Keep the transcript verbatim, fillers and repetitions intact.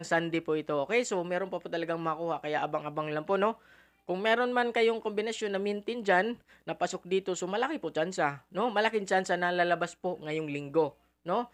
Sunday po ito. Okay, so meron pa po talagang makuha, kaya abang-abang lang po, no? Kung meron man kayong kombinasyon na mintin dyan, napasok dito, so malaki po tsansa, no? Malaking tsansa na lalabas po ngayong linggo, no?